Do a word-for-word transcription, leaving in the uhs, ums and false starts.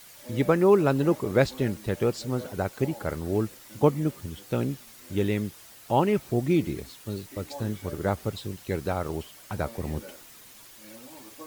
یہِ بنٛیوٚو لندنُک ویسٹ اینڈ تھیٹرَس منٛز اداکٲری کرن وول گۄڈٕنیُک ہندوستٲنۍ ییٚلہِ أمۍ آن اے فوگی ڈے یَس منٛز پٲکستٲنۍ فوٹوگرافر سُنٛد کِردار اوس ادا کوٚرمُت۔